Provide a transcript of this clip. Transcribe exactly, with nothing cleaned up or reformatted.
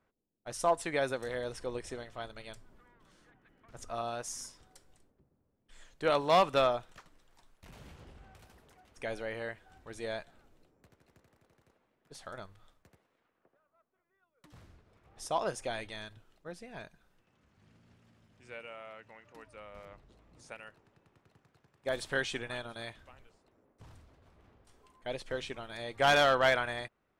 I saw two guys over here. Let's go look, see if I can find them again. That's us. Dude, I love the... This guy's right here. Where's he at? Just heard him. I saw this guy again. Where's he at? He's at, uh, going towards, uh, center. Guy just parachuted in on A. Behind us. Guy just parachuted on A. Guy to our right on A.